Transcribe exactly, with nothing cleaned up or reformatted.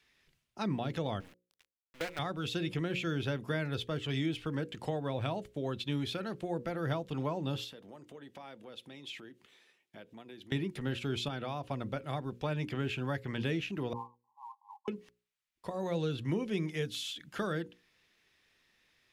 I'm Michael Arndt. Benton Harbor City Commissioners have granted a special use permit to Corewell Health for its new Center for Better Health and Wellness at one forty-five West Main Street. At Monday's meeting, commissioners signed off on a Benton Harbor Planning Commission recommendation to allow. Corewell is moving its current